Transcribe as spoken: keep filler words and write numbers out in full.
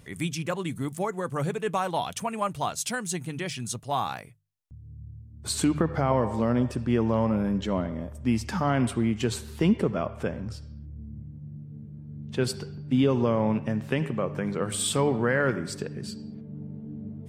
V G W Group, void where prohibited by law. twenty-one plus. Terms and conditions apply. The superpower of learning to be alone and enjoying it. These times where you just think about things. Just be alone and think about things are so rare these days.